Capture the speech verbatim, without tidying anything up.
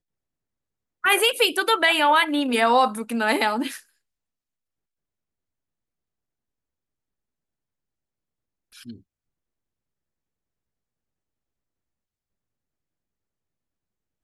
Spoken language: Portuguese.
Mas enfim, tudo bem, é um anime, é óbvio que não é real, né?